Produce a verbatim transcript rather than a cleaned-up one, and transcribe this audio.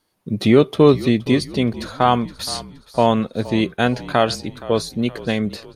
Due to the distinct humps on the endcars it was nicknamed